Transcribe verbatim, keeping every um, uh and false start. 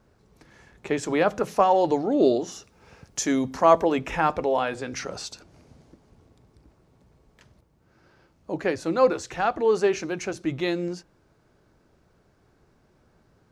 Okay, so we have to follow the rules to properly capitalize interest. Okay, so notice capitalization of interest begins